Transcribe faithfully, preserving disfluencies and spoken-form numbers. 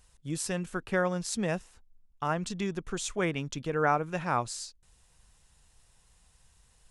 You send for Carolyn Smith. I'm to do the persuading to get her out of the house.